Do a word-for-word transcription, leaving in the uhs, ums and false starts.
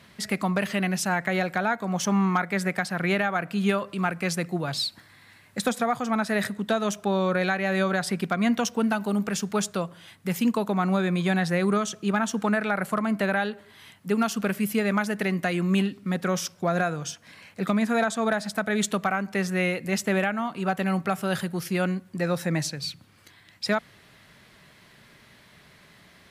que convergen en esa calle Alcalá, como son Marqués de Casarriera, Barquillo y Marqués de Cubas. Estos trabajos van a ser ejecutados por el área de obras y equipamientos, cuentan con un presupuesto de cinco coma nueve millones de euros y van a suponer la reforma integral de una superficie de más de treinta y un mil metros cuadrados. El comienzo de las obras está previsto para antes de, de este verano y va a tener un plazo de ejecución de doce meses. Se va